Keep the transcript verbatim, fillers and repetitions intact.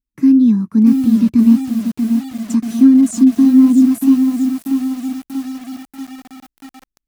管理を行っているため、着氷の心配はありません。